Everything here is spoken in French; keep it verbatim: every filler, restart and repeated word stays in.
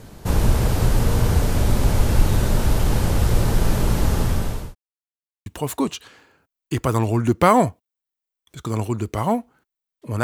Prof coach, et pas dans le rôle de parent. Parce que dans le rôle de parent, on